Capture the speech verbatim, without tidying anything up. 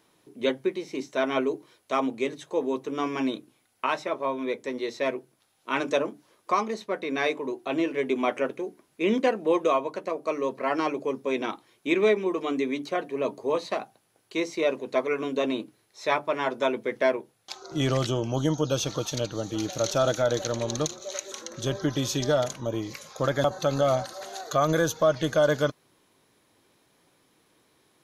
ZPTC స్థానాలు తాము గెలుచుకోబోతున్నామని ఆశాభావం వ్యక్తం చేశారు. అనంతరం కాంగ్రెస్ పార్టీ నాయకుడు అనిల్ రెడ్డి మాట్లాడుతూ ఇంటర్ బోర్డు అవకతవకల్లో ప్రాణాలు కోల్పోయిన ఇరవై మూడు మంది విద్యార్థుల ఘోష కేసీఆర్కు తగలనుందని శాపనార్థాలు పెట్టారు. ఈరోజు ముగింపు దశకు వచ్చినటువంటి ఈ ప్రచార కార్యక్రమంలో జడ్పీటీసీగా మరి కొడక వ్యాప్తంగా కాంగ్రెస్ పార్టీ కార్యకర్త